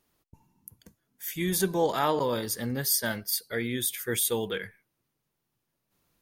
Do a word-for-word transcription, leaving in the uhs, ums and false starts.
Fusible alloys in this sense are used for solder.